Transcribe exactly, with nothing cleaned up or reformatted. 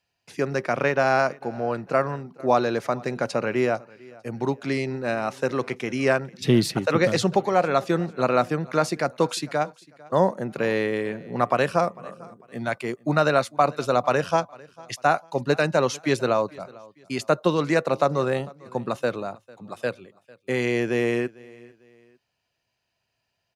de carrera, como entraron cual elefante en cacharrería en Brooklyn, a hacer lo que querían. Sí, sí, hacer lo que, es un poco la relación, la relación clásica tóxica, ¿no? Entre una pareja en la que una de las partes de la pareja está completamente a los pies de la otra y está todo el día tratando de complacerla, complacerle. Eh, de